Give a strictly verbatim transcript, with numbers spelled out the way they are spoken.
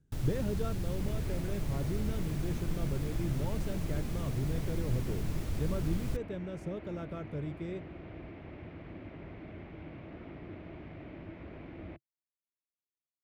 બે હજાર નવમાં તેમણે ફાઝિલના નિર્દેશનમાં બનેલી મોસ એન્ડ કેટમાં અભિનય કર્યો હતો, જેમાં દિલીપે તેમના સહકલાકાર તરીકે